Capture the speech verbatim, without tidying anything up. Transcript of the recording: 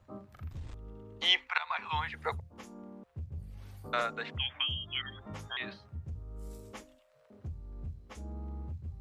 ir pra mais longe, pra uh, das isso.